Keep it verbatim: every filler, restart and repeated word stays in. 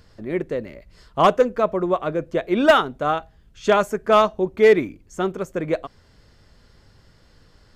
ನೀಡುತ್ತೇನೆ, ಆತಂಕ ಪಡುವ ಅಗತ್ಯ ಇಲ್ಲ ಅಂತ ಶಾಸಕ ಹುಕ್ಕೇರಿ ಸಂತ್ರಸ್ತರಿಗೆ